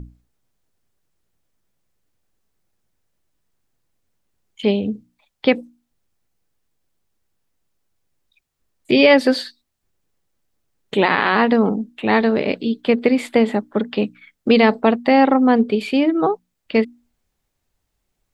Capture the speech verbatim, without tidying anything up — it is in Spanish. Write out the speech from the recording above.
Sí, que sí, eso es claro, claro, eh, y qué tristeza, porque mira, aparte de romanticismo, que